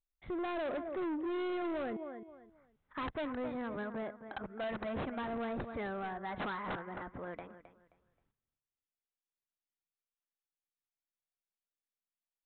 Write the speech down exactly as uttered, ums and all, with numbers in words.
Stiletto, it's the real one. I've been losing a little bit of motivation, by the way, so uh, that's why I haven't been uploading.